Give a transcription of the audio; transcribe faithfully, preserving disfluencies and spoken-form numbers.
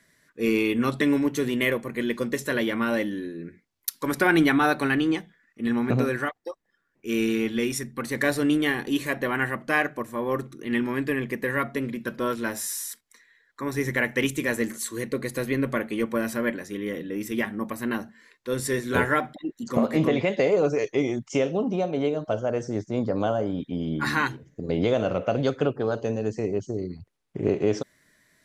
eh, no tengo mucho dinero porque le contesta la llamada el... Como estaban en llamada con la niña en el momento Ajá. del rapto, eh, le dice, por si acaso, niña, hija, te van a raptar, por favor, en el momento en el que te rapten, grita todas las, ¿cómo se dice? Características del sujeto que estás viendo para que yo pueda saberlas. Y le, le dice, ya, no pasa nada. Entonces la Oh, raptan y como oh, que con... inteligente, ¿eh? O sea, eh, si algún día me llegan a pasar eso y estoy en llamada y, y Ajá, me llegan a ratar, yo creo que va a tener ese, ese, eh, eso.